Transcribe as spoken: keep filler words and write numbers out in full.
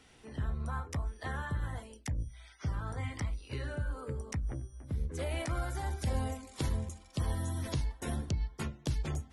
I'm up all night, howling at you. Tables are turned.